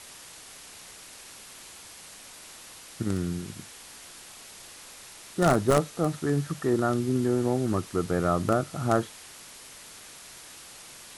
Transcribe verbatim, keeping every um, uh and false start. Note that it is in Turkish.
Hmm. Ya Just Dance benim çok eğlendiğim bir oyun olmamakla beraber her